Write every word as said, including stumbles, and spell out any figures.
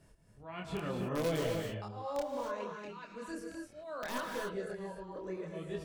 Ranching a Roy. Oh my god. Was this before or after his related?